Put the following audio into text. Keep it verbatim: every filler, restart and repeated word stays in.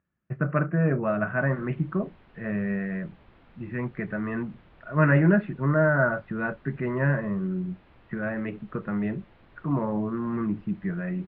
Esta parte de Guadalajara en México, eh, dicen que también, bueno, hay una, ci- una ciudad pequeña en Ciudad de México también, es como un municipio de ahí,